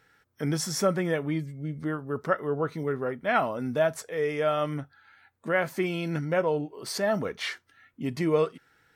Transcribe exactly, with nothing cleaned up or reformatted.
And this is something that we, we we're, we're, we're working with right now. And that's a, um, graphene metal sandwich. You do a,